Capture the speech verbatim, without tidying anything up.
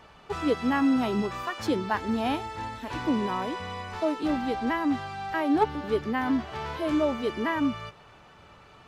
Việt Nam ngày một phát triển bạn nhé. Hãy cùng nói, tôi yêu Việt Nam, I love Việt Nam, hello Việt Nam.